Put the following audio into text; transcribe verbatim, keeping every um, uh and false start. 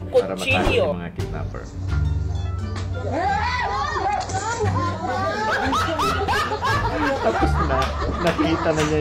para matalo yung mga kidnapper. Tapos na, nakita na niya